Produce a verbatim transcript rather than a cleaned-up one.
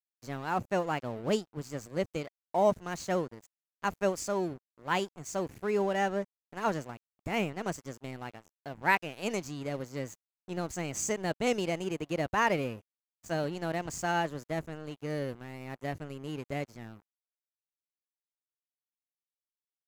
You know, I felt like a weight was just lifted off my shoulders. I felt so light and so free or whatever. And I was just like, damn, that must have just been like a, a rack of energy that was just, you know what I'm saying, sitting up in me that needed to get up out of there. So, you know, that massage was definitely good, man. I definitely needed that jump.